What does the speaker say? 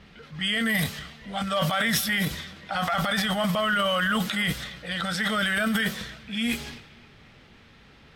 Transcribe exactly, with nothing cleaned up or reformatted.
Viene cuando aparece, aparece Juan Pablo Luque en el Consejo Deliberante y